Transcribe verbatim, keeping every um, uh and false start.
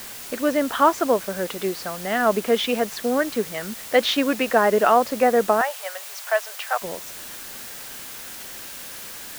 It was impossible for her to do so now, because she had sworn to him that she would be guided altogether by him in his present troubles.